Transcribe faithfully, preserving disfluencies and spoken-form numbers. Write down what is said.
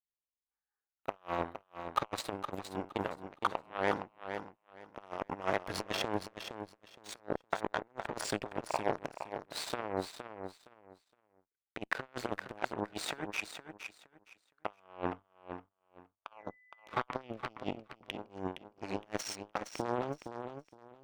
um, uh, costing, costing, you know, you know, my, my, uh, my possessions, possessions, so I'm, I'm honestly doing all of it. So, so, so, because of that research, research, um, um, I'll probably be doing less uploading,